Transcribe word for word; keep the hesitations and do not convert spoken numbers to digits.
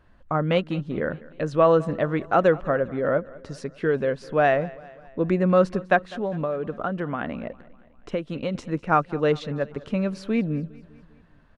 are making here, as well as in every other part of Europe, to secure their sway, will be the most effectual mode of undermining it, taking into the calculation that the King of Sweden